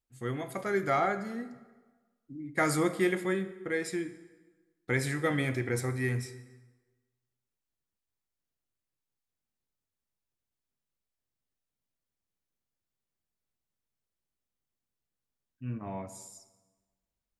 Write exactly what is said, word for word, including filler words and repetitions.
Foi uma fatalidade e casou que ele foi para esse, para esse julgamento e para essa audiência. Nossa.